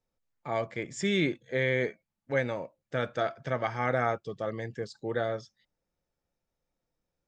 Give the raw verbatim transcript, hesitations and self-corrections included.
Ah, ok. Sí, eh, bueno, trata, trabajar a totalmente oscuras